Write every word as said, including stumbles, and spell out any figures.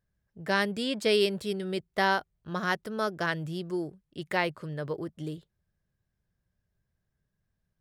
ꯒꯥꯟꯙꯤ ꯖꯌꯦꯟꯇꯤ ꯅꯨꯃꯤꯠꯇ ꯃꯍꯥꯠꯇꯃ ꯒꯥꯟꯙꯤꯕꯨ ꯏꯀꯥꯏ ꯈꯨꯝꯅꯕ ꯎꯠꯂꯤ꯫